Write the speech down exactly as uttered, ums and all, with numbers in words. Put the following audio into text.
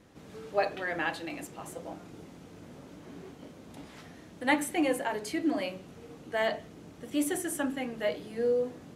what we're imagining is possible. The next thing is attitudinally, that the thesis is something that you